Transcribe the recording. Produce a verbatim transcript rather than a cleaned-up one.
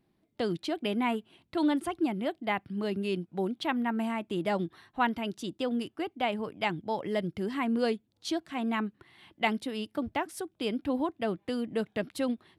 Từ trước đến nay, thu ngân sách nhà nước đạt mười nghìn bốn trăm năm mươi hai tỷ đồng, hoàn thành chỉ tiêu nghị quyết Đại hội Đảng bộ lần thứ hai mươi trước hai năm. Đáng chú ý, công tác xúc tiến thu hút đầu tư được tập trung,